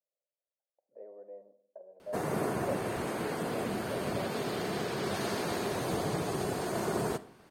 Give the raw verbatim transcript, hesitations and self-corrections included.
They were in an event.